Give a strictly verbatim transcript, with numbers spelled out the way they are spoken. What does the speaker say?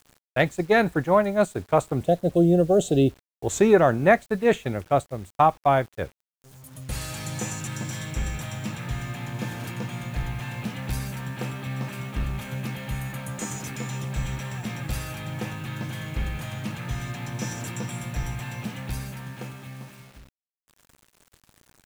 Thanks again for joining us at Custom Technical University. We'll see you at our next edition of Custom's Top five Tips.